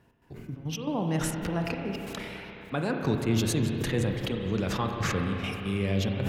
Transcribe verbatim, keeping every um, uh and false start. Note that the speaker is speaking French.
Bonjour, merci pour l'accueil. Madame Côté, je sais que vous êtes très impliquée au niveau de la francophonie et euh, j'aimerais